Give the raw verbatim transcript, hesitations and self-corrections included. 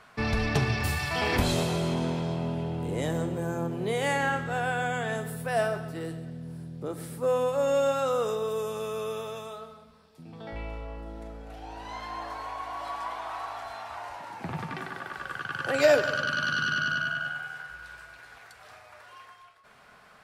And I've never felt it before. Thank you.